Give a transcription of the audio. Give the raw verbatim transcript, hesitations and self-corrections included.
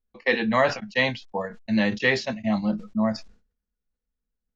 Located north of Jamesport in the adjacent hamlet of Northford.